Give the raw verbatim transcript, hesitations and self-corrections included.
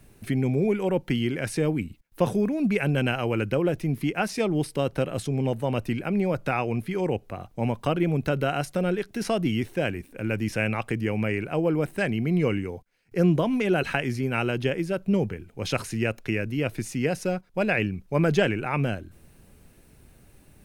في النمو الأوروبي الآسيوي. فخورون بأننا أول دولة في آسيا الوسطى ترأس منظمة الأمن والتعاون في أوروبا ومقر منتدى أستنا الاقتصادي الثالث الذي سينعقد يومي الأول والثاني من يوليو. انضم إلى الحائزين على جائزة نوبل وشخصيات قيادية في السياسة والعلم ومجال الأعمال.